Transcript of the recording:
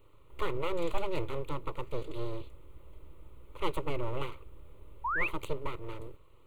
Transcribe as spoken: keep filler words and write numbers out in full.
ก่อนหน้านี้ก็ดูเหมือนทำตัวปกติดีใครจะไปรู้ล่ะว่าเขาคิดแบบนั้น